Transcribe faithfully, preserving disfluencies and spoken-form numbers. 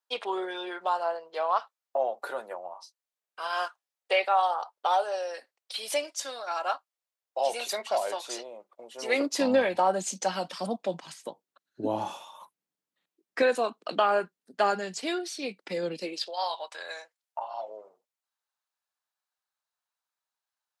볼 만한 영화? 어, 그런 영화. 아, 내가 나는 기생충 알아? 어, 기생충, 기생충 알지. 기생충을 어. 나는 진짜 한 다섯 번 봤어. 와. 그래서 나 나는 최우식 배우를 되게 좋아하거든. 아, 오.